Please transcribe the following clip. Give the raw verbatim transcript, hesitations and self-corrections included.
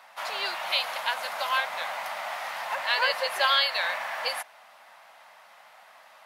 What do you think as a gardener and a designer is